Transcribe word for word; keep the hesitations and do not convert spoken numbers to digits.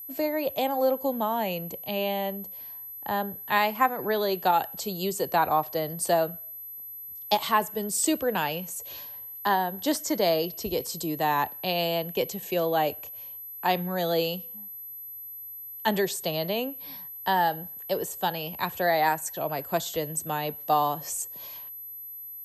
very analytical mind, and um, I haven't really got to use it that often. So it has been super nice um, just today to get to do that and get to feel like I'm really understanding. Um, it was funny. After I asked all my questions, my boss